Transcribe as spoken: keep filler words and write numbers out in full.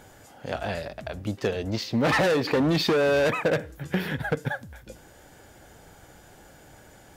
Ja, hij biedt uh, niet meer. Ik kan niet. Uh...